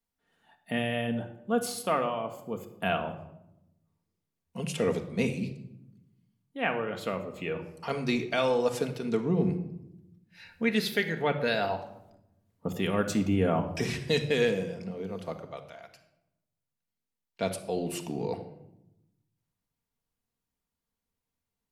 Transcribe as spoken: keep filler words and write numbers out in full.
And let's start off with L. Don't start off with me. Yeah, we're going to start off with you. I'm the elephant in the room. We just figured what the L. With the R T D L. No, we don't talk about that. That's old school.